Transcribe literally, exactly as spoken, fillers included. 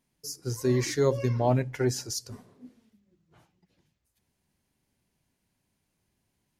This is the issue of the monetary system.